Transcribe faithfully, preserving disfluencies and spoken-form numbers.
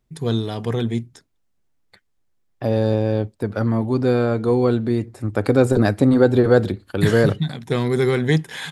ولا بره البيت؟ آه بتبقى موجودة جوه البيت. انت كده زنقتني بدري بدري، خلي بالك. بتبقى موجودة جوه البيت.